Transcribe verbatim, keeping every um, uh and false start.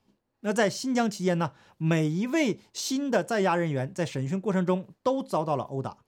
那在新疆期间呢，每一位新的在押人员在审讯过程中都遭到了殴打。